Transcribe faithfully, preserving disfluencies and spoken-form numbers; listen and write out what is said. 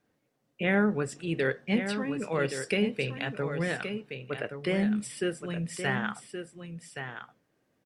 Air was either entering was or either escaping at the rim with a thin, sizzling sound.